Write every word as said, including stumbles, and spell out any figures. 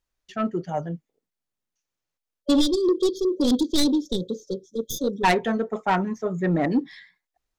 from two thousand four. So having looked at some quantifiable statistics that shed light on the performance of women